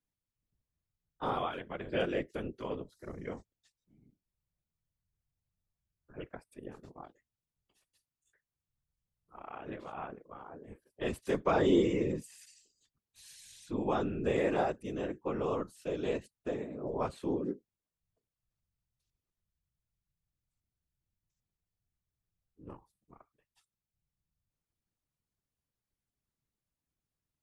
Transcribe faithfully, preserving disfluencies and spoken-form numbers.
Ah, vale, varios dialectos en todos, creo yo. El castellano, vale. Vale, vale, vale. Este país, su bandera tiene el color celeste o azul. No, vale.